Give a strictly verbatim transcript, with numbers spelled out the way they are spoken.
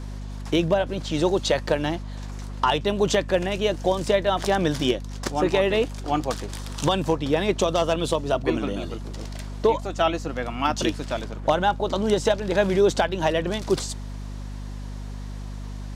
एक बार अपनी चीज़ों को चेक करना है, आइटम को चेक करना है कि कौन सी आइटम आपके यहाँ मिलती है। सर क्या रेट है? वन फोर्टी वन फोर्टी यानी कि चौदह हज़ार में सौ पीस आपको मिल रहे हैं। तो एक सौ चालीस रुपये का, मात्र एक सौ चालीस रुपये। और मैं आपको बता दूँ, जैसे आपने देखा वीडियो स्टार्टिंग हाईलाइट में, कुछ